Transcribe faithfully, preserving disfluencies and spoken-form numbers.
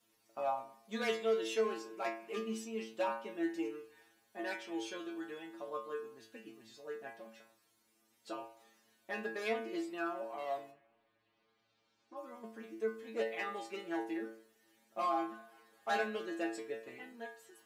Um, you guys know the show is like A B C is documenting an actual show that we're doing called Up Late with Miss Piggy, which is a late night talk show. So, and the band is now, um, well, they're all pretty, they're pretty good. Animals getting healthier. Um, I don't know that that's a good thing. And Lips is